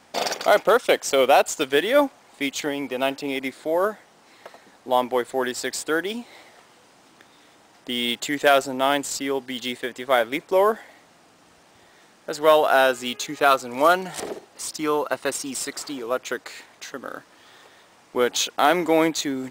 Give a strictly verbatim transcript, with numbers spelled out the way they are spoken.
Alright, perfect. So that's the video featuring the nineteen eighty-four Lawnboy forty-six thirty, the two thousand nine Stihl B G fifty-five leaf blower, as well as the two thousand one Stihl F S E sixty electric trimmer, which I'm going to